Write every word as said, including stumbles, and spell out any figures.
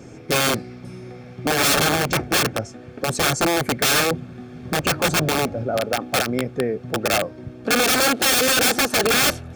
que me abre muchas puertas. O sea, ha significado muchas cosas bonitas, la verdad, para mí este posgrado. Primeramente, darle gracias a Dios